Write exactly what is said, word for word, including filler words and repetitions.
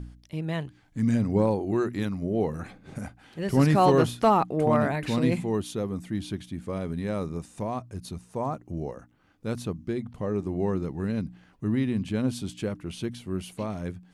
Amen. Amen. Well, we're in war. This is called the thought war, twenty, actually. twenty-four seven, three sixty-five. And yeah, the thought, it's a thought war. That's a big part of the war that we're in. We read in Genesis chapter six, verse five,